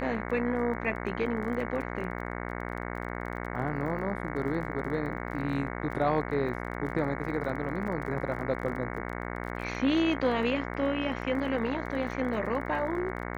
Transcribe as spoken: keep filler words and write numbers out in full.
después no practiqué ningún deporte. Ah, no, no, súper bien, súper bien. ¿Y tu trabajo que es? ¿Últimamente sigues trabajando lo mismo o en qué estás trabajando actualmente? Sí, todavía estoy haciendo lo mío, estoy haciendo ropa aún.